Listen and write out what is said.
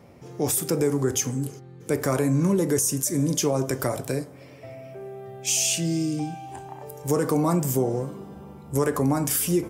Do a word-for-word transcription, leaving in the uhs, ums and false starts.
o sută de rugăciuni pe care nu le găsiți în nicio altă carte și vă recomand vouă, vă recomand fie